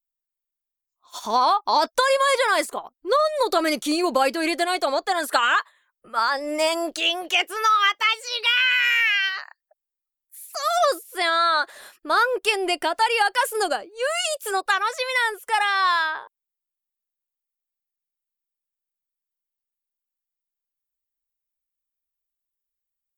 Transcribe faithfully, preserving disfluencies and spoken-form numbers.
はあ、当たり前じゃないですか。何のために金曜バイト入れてないと思ってるんですか？万年金欠の私が。そうっすよ。満件で語り明かすのが唯一の楽しみなんすから。